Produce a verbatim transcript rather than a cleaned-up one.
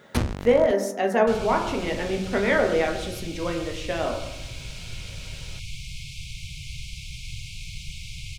This, as I was watching it, I mean, primarily I was just enjoying the show.